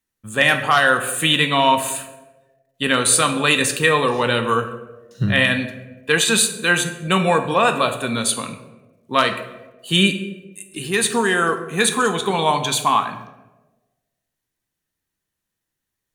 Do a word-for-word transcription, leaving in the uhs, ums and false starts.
vampire feeding off, you know, some latest kill or whatever. Hmm. And there's just, there's no more blood left in this one. Like, he, his career, his career was going along just fine.